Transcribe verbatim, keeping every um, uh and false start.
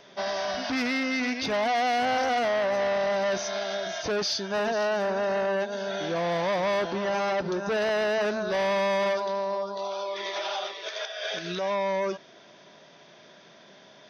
bir kس تشنه یا بی عبدالله لا